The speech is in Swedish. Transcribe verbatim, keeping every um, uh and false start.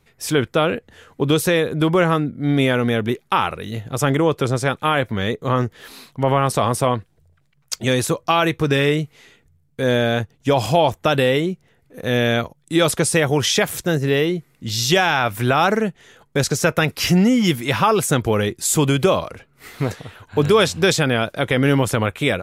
slutar. Och då, säger, då börjar han mer och mer bli arg. Alltså han gråter och sen säger han arg på mig. Och han, vad var han sa? Han sa, jag är så arg på dig. Eh, jag hatar dig. Eh, jag ska säga håll käften till dig. Jävlar. Och jag ska sätta en kniv i halsen på dig så du dör. Och då, då känner jag, okej, okay, men nu måste jag markera.